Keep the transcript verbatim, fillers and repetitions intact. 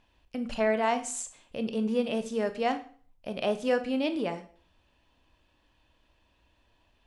in paradise, in Indian Ethiopia, in Ethiopian India.